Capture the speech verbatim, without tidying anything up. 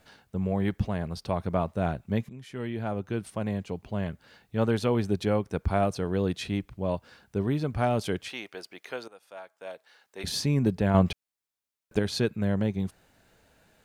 the more you plan. Let's talk about that. Making sure you have a good financial plan. You know, there's always the joke that pilots are really cheap. Well, the reason pilots are cheap is because of the fact that they've seen the downturn. They're sitting there making